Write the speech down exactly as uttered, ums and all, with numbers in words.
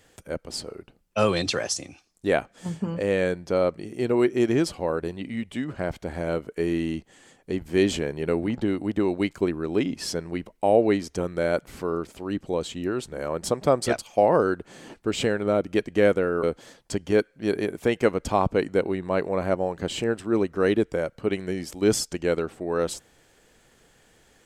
episode. Oh, interesting. Yeah. Mm-hmm. And, um, you know, it, it is hard, and you, you do have to have a a vision. You know, we do we do a weekly release, and we've always done that for three plus years now. And sometimes yep. it's hard for Sharon and I to get together uh, to get uh, think of a topic that we might want to have on, because Sharon's really great at that, putting these lists together for us.